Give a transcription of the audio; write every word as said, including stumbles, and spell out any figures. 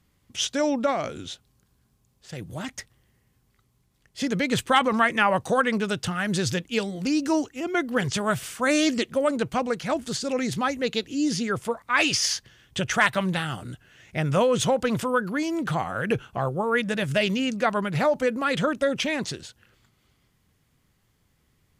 still does. Say what? See, the biggest problem right now, according to the Times, is that illegal immigrants are afraid that going to public health facilities might make it easier for ICE to track them down. And those hoping for a green card are worried that if they need government help, it might hurt their chances.